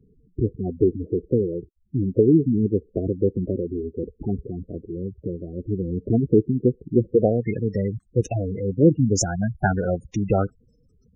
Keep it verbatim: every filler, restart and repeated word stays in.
if my business has failed. And the reason I just thought of this and thought it would be a good podcast idea is because I was having a conversation just with Vidal the other day with a, a board game designer, founder of The Dark